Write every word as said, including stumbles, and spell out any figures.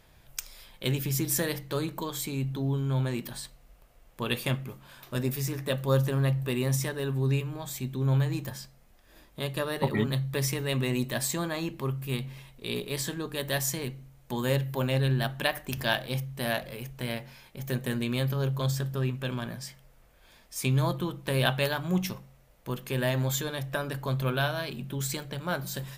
Es difícil ser estoico si tú no meditas, por ejemplo. O es difícil poder tener una experiencia del budismo si tú no meditas. Tiene que haber okay. una especie de meditación ahí, porque eh, eso es lo que te hace poder poner en la práctica este, este, este entendimiento del concepto de impermanencia. Si no, tú te apegas mucho, porque las emociones están descontroladas y tú sientes mal. Entonces,